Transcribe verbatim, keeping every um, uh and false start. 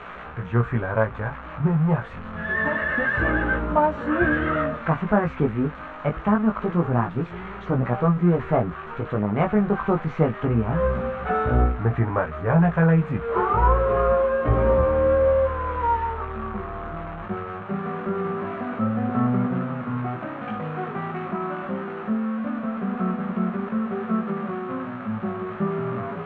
Δυο φιλαράκια με μια Κάθε Παρασκευή, επτά με οκτώ το βράδυ, στον εκατόν δύο εφ εμ και στον εννιά πενήντα οκτώ της Ερ τρία, με την Μαριάννα Καλαϊτζή.